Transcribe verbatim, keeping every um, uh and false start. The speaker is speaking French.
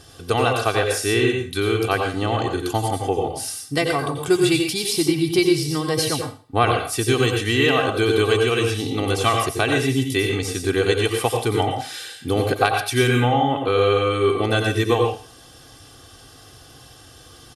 dans la traversée de Draguignan et de Trans-en-Provence. D'accord, donc l'objectif, c'est d'éviter les inondations. Voilà, c'est de réduire, de, de réduire les inondations. Alors, c'est pas les éviter, mais c'est de les réduire fortement. Donc, actuellement, euh, on a des débordements.